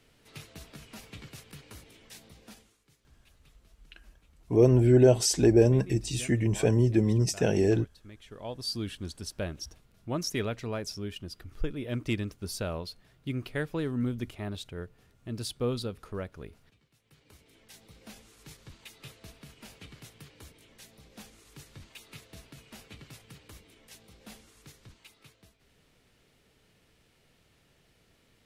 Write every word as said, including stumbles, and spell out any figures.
Von Wüllersleben est issu d'une famille de ministériels. Once the electrolyte solution is completely emptied into the cells, you can carefully remove the canister and dispose of correctly.